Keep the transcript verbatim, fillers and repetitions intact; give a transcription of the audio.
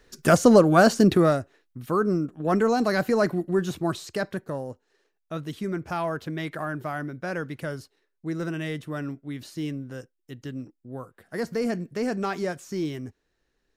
desolate West into a verdant wonderland. Like, I feel like we're just more skeptical of the human power to make our environment better because we live in an age when we've seen that it didn't work. I guess they had they had not yet seen